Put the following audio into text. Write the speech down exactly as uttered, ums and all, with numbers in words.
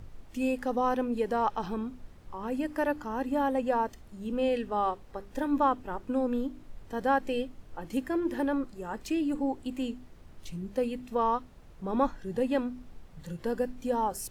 प्रत्येकवारं यदा अहम् आयकरकार्यालयात् ईमेल् वा पत्रं वा प्राप्नोमि, तदा ते अधिकं धनं याचेयुः इति चिन्तयित्वा मम हृदयं द्रुतगत्या स्पन्दति।